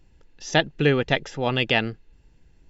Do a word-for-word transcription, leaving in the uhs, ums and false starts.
Set blue at x one again.